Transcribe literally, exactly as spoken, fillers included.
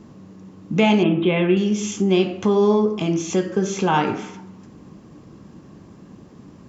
Ben and Jerry's Snapple and Circles Life